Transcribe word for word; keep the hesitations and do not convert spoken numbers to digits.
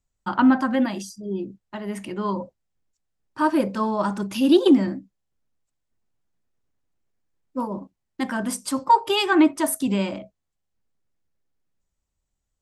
ああんま食べないし、あれですけど、パフェと、あとテリーヌと、なんか私チョコ系がめっちゃ好きで、